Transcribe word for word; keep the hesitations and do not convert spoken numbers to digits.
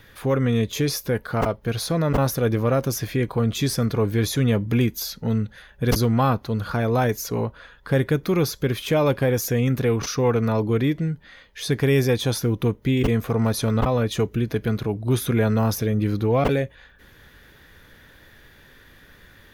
forme necesită ca persoana noastră adevărată să fie concisă într-o versiune blitz, un rezumat, un highlights, o caricatură superficială care să intre ușor în algoritm și să creeze această utopie informațională cioplită pentru gusturile noastre individuale,